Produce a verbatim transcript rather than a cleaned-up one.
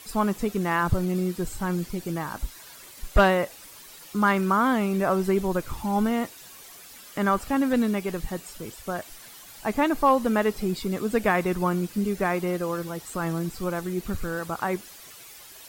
just want to take a nap. I'm going to use this time to take a nap. But my mind, I was able to calm it, and I was kind of in a negative headspace, but I kind of followed the meditation. It was a guided one. You can do guided or like silence, whatever you prefer, but I